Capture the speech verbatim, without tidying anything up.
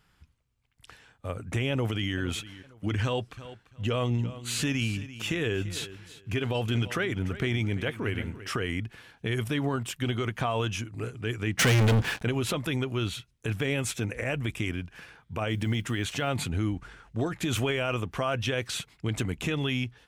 Uh, Dan, over the years, would help young city kids get involved in the trade, in the painting and decorating trade. If they weren't going to go to college, they, they trained them. And it was something that was advanced and advocated by Demetrius Johnson, who worked his way out of the projects, went to McKinley,